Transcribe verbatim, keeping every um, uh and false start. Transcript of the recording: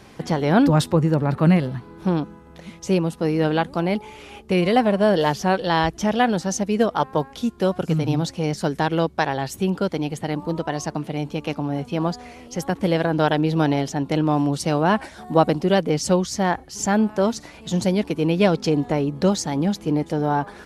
Chaleón. Tú has podido hablar con él. Hmm. Sí, hemos podido hablar con él. Te diré la verdad, la, la charla nos ha sabido a poquito porque uh-huh. teníamos que soltarlo para las cinco, tenía que estar en punto para esa conferencia que, como decíamos, se está celebrando ahora mismo en el San Telmo Museo Bar. Boaventura de Sousa Santos es un señor que tiene ya ochenta y dos años, tiene toda